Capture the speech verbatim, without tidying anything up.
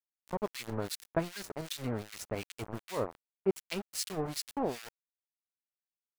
probably the most famous engineering estate in the world. It's eight stories tall.